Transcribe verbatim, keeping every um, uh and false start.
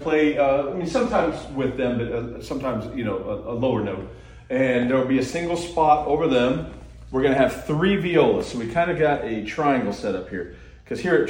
play, uh, I mean, sometimes with them, but uh, sometimes, you know, a, a lower note. And there will be a single spot over them. We're going to have three violas. So we kind of got a triangle set up here. Because here at